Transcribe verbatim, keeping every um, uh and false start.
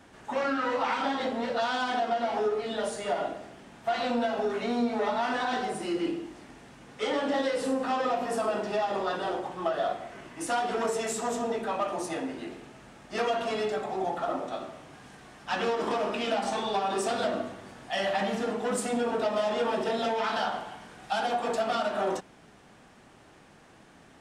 كل عمل ابن آدم له إلا الصيام فإنه لي وأنا أجزي به إن تلي سوكا ولا في زمن تيار ودار كمايا إساجي وسي سوسون دي كباتو سياندي يوكيلي تكونغو كرمتان أدور كل كيلا صلى الله عليه وسلم أي حديث القدسي من متماريم جل وعلا أنا كتبارك وتعالى